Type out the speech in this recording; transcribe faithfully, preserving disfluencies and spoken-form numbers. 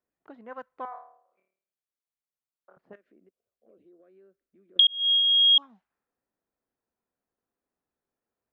because you never thought yourself in all haywire. You yourself, wow,